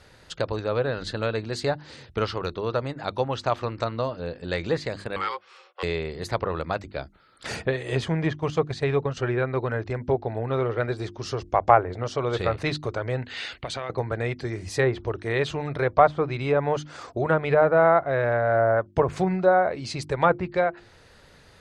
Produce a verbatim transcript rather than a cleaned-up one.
que ha podido haber en el seno de la Iglesia, pero sobre todo también a cómo está afrontando eh, la Iglesia en general eh, esta problemática. Eh, es un discurso que se ha ido consolidando con el tiempo como uno de los grandes discursos papales, no solo de sí. Francisco, también pasaba con Benedicto dieciséis, porque es un repaso, diríamos, una mirada eh, profunda y sistemática